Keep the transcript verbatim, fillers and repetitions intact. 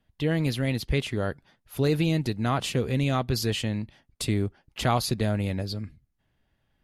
During his reign as patriarch, Flavian did not show any opposition to Chalcedonianism.